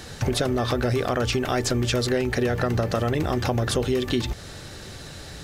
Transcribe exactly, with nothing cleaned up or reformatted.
Նախագահի առաջին այցը միջազգային քրեական դատարանին անդամակցող երկիր։